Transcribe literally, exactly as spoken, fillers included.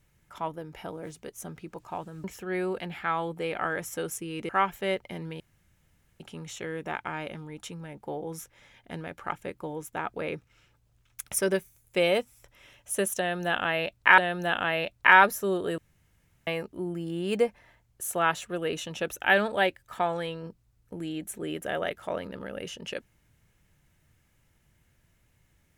call them pillars, but some people call them through, and how they are associated with profit and make, making sure that I am reaching my goals and my profit goals that way. So the fifth system that I that I absolutely I lead slash relationships. I don't like calling leads leads. I like calling them relationships.